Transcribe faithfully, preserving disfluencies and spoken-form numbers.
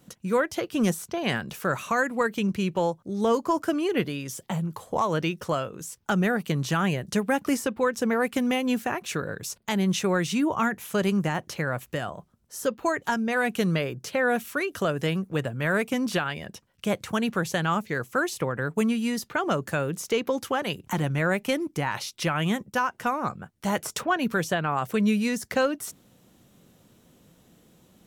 You're taking a stand for hardworking people, local communities, and quality clothes. American Giant directly supports American manufacturers and ensures you aren't footing that tariff bill. Support American-made, tariff-free clothing with American Giant. Get twenty percent off your first order when you use promo code staple twenty at american giant dot com. That's twenty percent off when you use code